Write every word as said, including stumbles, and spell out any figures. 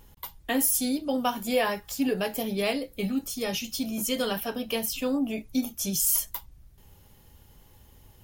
Ainsi, Bombardier a acquis le matériel et l'outillage utilisés dans la fabrication du Iltis.